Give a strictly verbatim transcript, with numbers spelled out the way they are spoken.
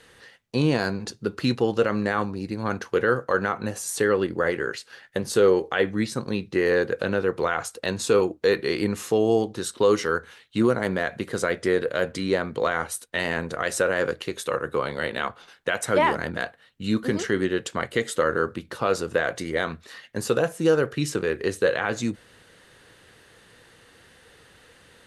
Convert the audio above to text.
And the people that I'm now meeting on Twitter are not necessarily writers. And so I recently did another blast. And so it, in full disclosure, you and I met because I did a D M blast and I said I have a Kickstarter going right now. That's how yeah. you and I met. You mm-hmm. contributed to my Kickstarter because of that D M. And so that's the other piece of it, is that as you